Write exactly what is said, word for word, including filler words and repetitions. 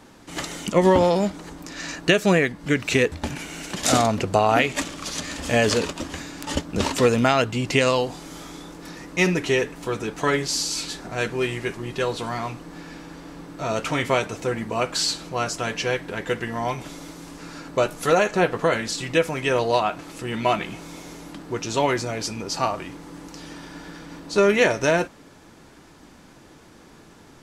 Overall, definitely a good kit um, to buy, as it for the amount of detail in the kit. For the price, I believe it retails around uh, twenty-five to thirty bucks. Last I checked, I could be wrong, but for that type of price, you definitely get a lot for your money, which is always nice in this hobby. So yeah, that.